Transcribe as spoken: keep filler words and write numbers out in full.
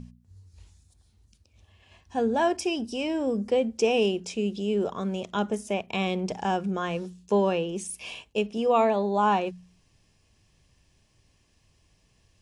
Hello to you. Good day to you on the opposite end of my voice. If you are alive,